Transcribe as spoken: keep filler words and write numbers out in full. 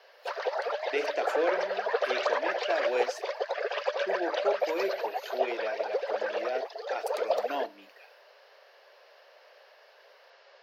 De esta forma, el cometa West tuvo poco eco fuera de la comunidad astronómica.